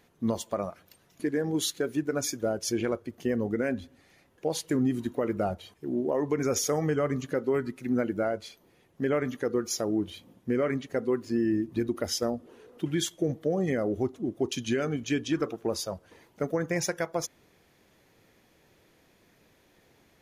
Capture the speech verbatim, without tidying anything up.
no nosso Paraná. Queremos que a vida na cidade, seja ela pequena ou grande, possa ter um nível de qualidade. A urbanização é o melhor indicador de criminalidade, melhor indicador de saúde, melhor indicador de, de educação. Tudo isso compõe o, o cotidiano e o dia a dia da população. Então, quando a gente tem essa capacidade